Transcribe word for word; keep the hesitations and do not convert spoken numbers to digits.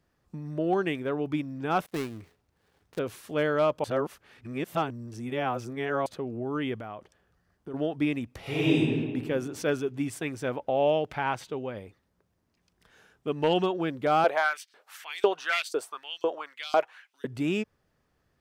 morning there will be nothing to flare up to worry about. There won't be any pain because it says that these things have all passed away. The moment when God has final justice, the moment when God redeems